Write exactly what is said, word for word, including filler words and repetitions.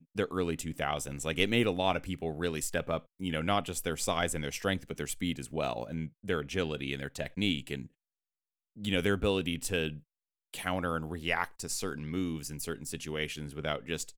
the early two thousands. Like, it made a lot of people really step up, you know, not just their size and their strength, but their speed as well, and their agility and their technique, and, you know, their ability to counter and react to certain moves in certain situations without just